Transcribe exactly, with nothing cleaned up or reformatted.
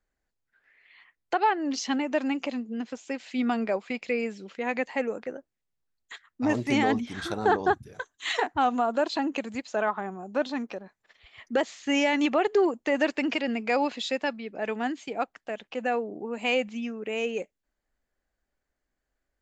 طبعا مش هنقدر ننكر ان في الصيف في مانجا وفي كريز وفي حاجات حلوة كده. اهو بس انت اللي يعني قلتي مش انا اللي قلت يعني. اه ما اقدرش انكر دي بصراحة، يعني ما اقدرش انكرها. بس يعني برضو تقدر تنكر ان الجو في الشتاء بيبقى رومانسي اكتر كده وهادي ورايق.